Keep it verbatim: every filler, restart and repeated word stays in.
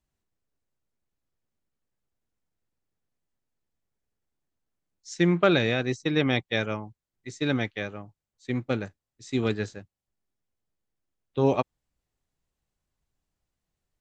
Simple है यार, इसीलिए मैं कह रहा हूँ, इसीलिए मैं कह रहा हूँ सिंपल है, इसी वजह से। तो अब